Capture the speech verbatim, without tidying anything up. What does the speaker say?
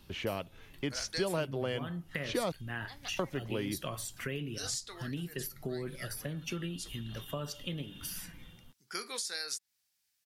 the shot. It still had to land just match perfectly. Against Australia, Hanif scored a century in the first innings. Google says